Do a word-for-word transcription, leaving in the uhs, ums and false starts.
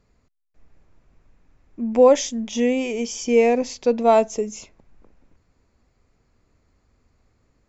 бош джи си эр сто двадцать